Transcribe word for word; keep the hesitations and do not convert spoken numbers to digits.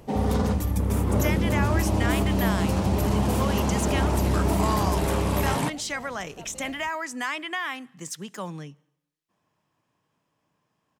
Extended hours nine to nine. With employee discounts for fall. Feldman Chevrolet. Extended hours nine to nine. This week only.